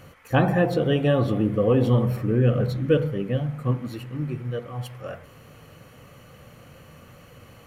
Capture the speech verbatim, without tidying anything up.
Krankheitserreger sowie Läuse und Flöhe als Überträger konnten sich ungehindert ausbreiten.